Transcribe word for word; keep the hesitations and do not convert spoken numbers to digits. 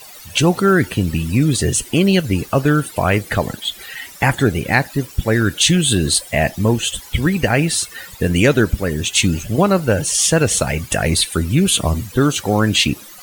Joker can be used as any of the other five colors. After the active player chooses at most three dice, then the other players choose one of the set-aside dice for use on their scoring sheet.